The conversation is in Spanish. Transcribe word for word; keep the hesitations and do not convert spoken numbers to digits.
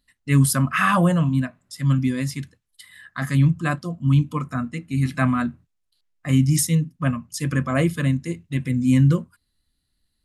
Le gusta. Ah, bueno, mira, se me olvidó decirte. Acá hay un plato muy importante que es el tamal. Ahí dicen, bueno, se prepara diferente dependiendo